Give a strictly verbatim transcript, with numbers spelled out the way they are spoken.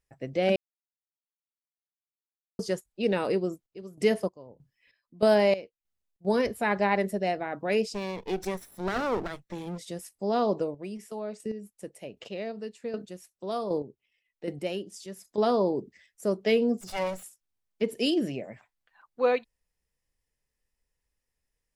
the day. It was just, you know, it was it was difficult. But once I got into that vibration, it just flowed, like things just flowed. The resources to take care of the trip just flowed. The dates just flowed. So things just, it's easier. Well,